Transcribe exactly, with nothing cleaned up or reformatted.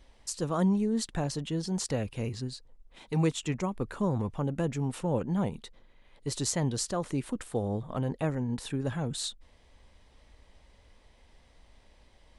of unused passages and staircases, in which to drop a comb upon a bedroom floor at night is to send a stealthy footfall on an errand through the house.